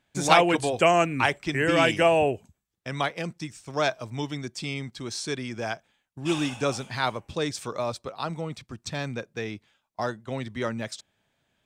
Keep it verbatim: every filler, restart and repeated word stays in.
this is how it's done. I can Here be. I go. And my empty threat of moving the team to a city that really doesn't have a place for us, but I'm going to pretend that they are going to be our next